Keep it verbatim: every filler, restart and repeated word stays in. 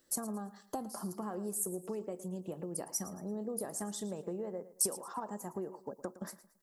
像了吗？但很不好意思，我不会在今天点鹿角巷了，因为鹿角巷是每个月的九号它才会有活动。